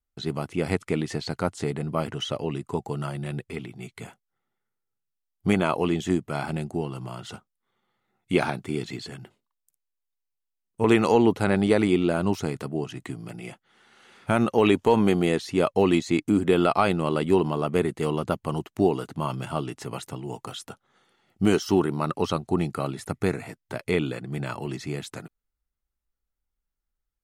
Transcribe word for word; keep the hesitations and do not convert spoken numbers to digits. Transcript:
ja hetkellisessä katseiden vaihdossa oli kokonainen elinikä. Minä olin syypää hänen kuolemaansa, ja hän tiesi sen. Olin ollut hänen jäljillään useita vuosikymmeniä. Hän oli pommimies ja olisi yhdellä ainoalla julmalla veriteolla tappanut puolet maamme hallitsevasta luokasta. Myös suurimman osan kuninkaallista perhettä, ellen minä olisi estänyt.